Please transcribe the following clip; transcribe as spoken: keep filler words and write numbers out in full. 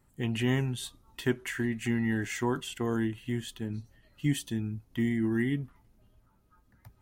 In James Tiptree Junior's short story Houston, Houston, Do You Read?